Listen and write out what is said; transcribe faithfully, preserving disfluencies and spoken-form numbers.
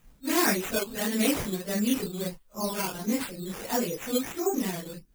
Mary spoke with animation of their meeting with, or rather missing, Mister Elliot so extraordinarily.